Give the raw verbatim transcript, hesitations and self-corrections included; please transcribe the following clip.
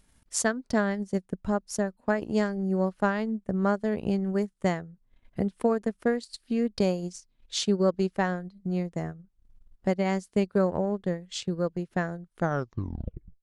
Sometimes, if the pups are quite young, you will find the mother in with them, and for the first few days she will be found near them. But as they grow older, she will be found farther